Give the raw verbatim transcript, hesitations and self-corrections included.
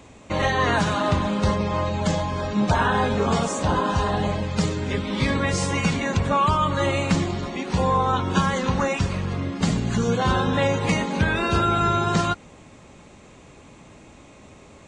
By your side, if you receive your calling before I awake, could I make it through?